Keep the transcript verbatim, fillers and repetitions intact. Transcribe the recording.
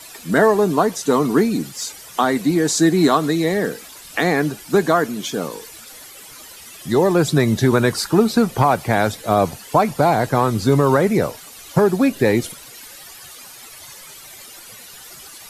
Marilyn Lightstone reads, Idea City on the Air, and The Garden Show. You're listening to an exclusive podcast of Fight Back on Zoomer Radio. Heard weekdays